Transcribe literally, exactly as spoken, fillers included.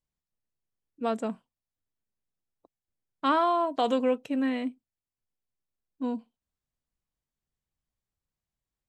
맞아. 아, 나도 그렇긴 해. 어.